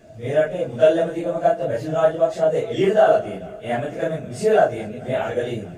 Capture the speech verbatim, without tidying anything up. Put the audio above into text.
මේ රටේ මුදල් ඇමතිකම ගත්ත බැසිල් රාජපක්ෂ අද එළියට දාලා තියෙනවා. ඒ ඇමතිකමෙන් විසිරලා තියෙන්නේ මේ අරගලේ.